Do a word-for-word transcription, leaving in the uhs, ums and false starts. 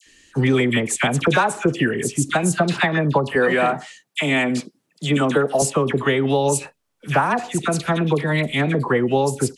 really makes sense. But that's the theory, is he spends some time in Bulgaria, and, you know, there are also the Grey Wolves. That, he spends time in Bulgaria and the Grey Wolves, this